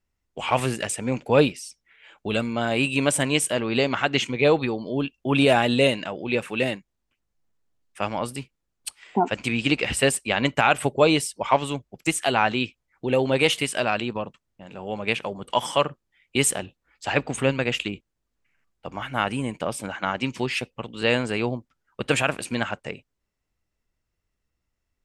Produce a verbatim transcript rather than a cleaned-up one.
وحافظ اساميهم كويس. ولما يجي مثلا يسأل ويلاقي محدش مجاوب، يقوم قول قول يا علان او قول يا فلان. فاهمه قصدي؟ طب فانت بيجيلك احساس يعني انت عارفه كويس وحافظه وبتسأل عليه. ولو ما جاش تسأل عليه برضه، يعني لو هو ما جاش او متأخر يسأل صاحبكم فلان ما جاش ليه. طب ما احنا قاعدين، انت اصلا احنا قاعدين في وشك برضه زينا زيهم، وانت مش عارف اسمنا حتى ايه.